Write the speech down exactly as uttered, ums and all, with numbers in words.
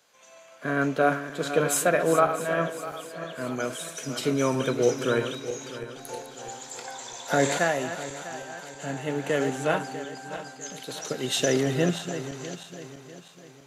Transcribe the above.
And uh, just going to set it all up now, and we'll continue on with the walkthrough. Okay, and here we go with that. I'll just quickly show you him.